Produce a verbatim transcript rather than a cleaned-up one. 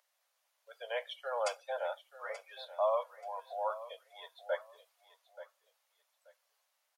With an external antenna, ranges of or more can be expected.